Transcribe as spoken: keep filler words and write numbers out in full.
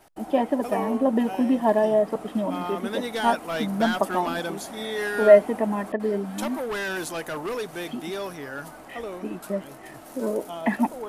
कैसे बताया, मतलब बिल्कुल भी हरा या ऐसा कुछ नहीं होना चाहिए। And then you got like bathroom items here. तो वैसे टमाटर ले लेंगे। Tupperware is like a really big deal here. Hello. ठीक है। तो